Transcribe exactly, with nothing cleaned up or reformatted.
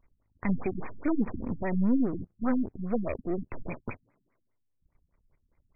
and she was flaunting her new bright red lipstick.